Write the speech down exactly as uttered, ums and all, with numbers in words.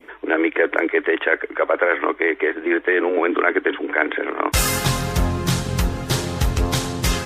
una mica el tanqueteig cap atrás, no? Que, que és dir-te en un moment donat que tens un càncer, no?